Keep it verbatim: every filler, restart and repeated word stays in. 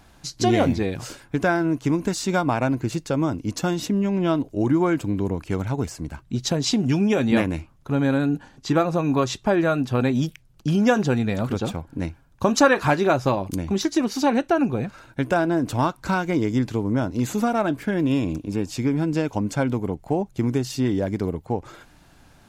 시점이 예. 언제예요? 일단 김응태 씨가 말하는 그 시점은 이천십육 년 오, 유월 정도로 기억을 하고 있습니다. 이천십육 년이요? 네네. 그러면은 지방선거 십팔 년 전에 이 년 전이네요. 그렇죠. 그렇죠? 네. 검찰에 가져가서 네. 그럼 실제로 수사를 했다는 거예요? 일단은 정확하게 얘기를 들어보면 이 수사라는 표현이 이제 지금 현재 검찰도 그렇고 김응태 씨의 이야기도 그렇고